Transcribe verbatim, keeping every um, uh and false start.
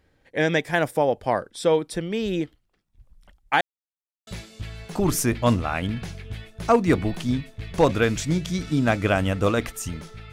and then they kind of fall apart. So to me, I... Kursy online, audiobooki, podręczniki i nagrania do lekcji.